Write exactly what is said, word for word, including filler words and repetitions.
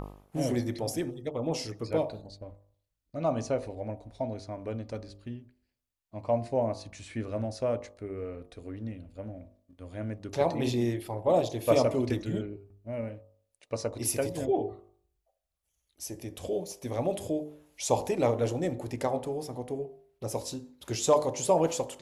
Vous, vous les Ouais, dépensez. Moi, les gars, vraiment, je, je c'est peux pas. exactement ça. Non, non, mais ça, il faut vraiment le comprendre et c'est un bon état d'esprit. Encore une fois, hein, si tu suis vraiment ça, tu peux euh, te ruiner, hein, vraiment, de rien mettre de Clairement, mais côté. j'ai, enfin voilà, je l'ai Tu fait passes un à peu au côté début de... Ouais, ouais. Tu passes à et côté de ta c'était vie, hein. trop. C'était trop, c'était vraiment trop. Je sortais, la, la journée, elle me coûtait quarante euros, cinquante euros, la sortie. Parce que je sors, quand tu sors, en vrai, tu sors toute